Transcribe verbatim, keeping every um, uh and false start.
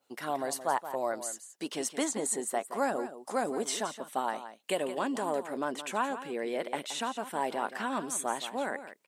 commerce platforms. Because businesses that grow, grow with Shopify. Get a one dollar per month trial period at shopify dot com slash work.